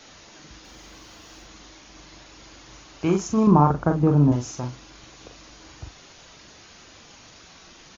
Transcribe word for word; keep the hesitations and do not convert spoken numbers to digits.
Песни Марка Бернеса.